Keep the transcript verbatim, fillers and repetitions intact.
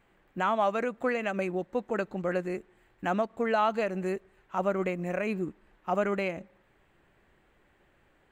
நாம் அவருக்குள்ளே நம்மை ஒப்பு கொடுக்கும் பொழுது நமக்குள்ளாக இருந்து அவருடைய நிறைவு, அவருடைய